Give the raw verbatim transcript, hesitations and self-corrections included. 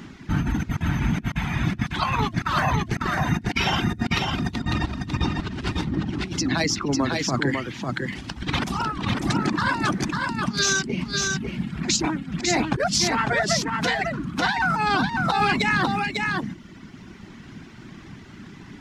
It's in high school, motherfucker. High school, motherfucker. Shut it! Shut it! Shut it! Oh my God! Oh my God!